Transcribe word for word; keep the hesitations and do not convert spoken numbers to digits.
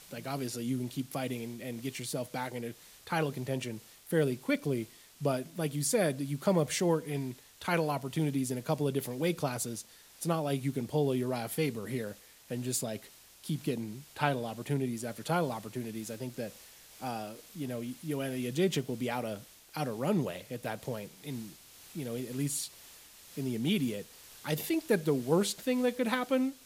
like obviously you can keep fighting and, and get yourself back into title contention fairly quickly. But like you said, you come up short in title opportunities in a couple of different weight classes. It's not like you can pull a Uriah Faber here and just like keep getting title opportunities after title opportunities. I think that, uh, you know, Joanna Jędrzejczyk will be out of, out of runway at that point in, you know, at least in the immediate. I think that the worst thing that could happen